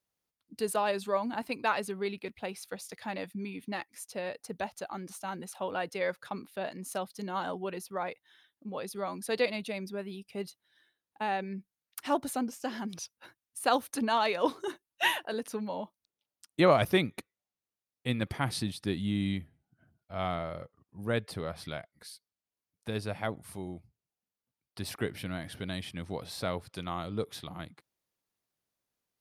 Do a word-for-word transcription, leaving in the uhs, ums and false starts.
desires wrong. I think that is a really good place for us to kind of move next to to better understand this whole idea of comfort and self-denial, what is right and what is wrong. So I don't know, James, whether you could um, help us understand self-denial a little more. Yeah, well, I think in the passage that you uh, read to us, Lex, there's a helpful description or explanation of what self-denial looks like.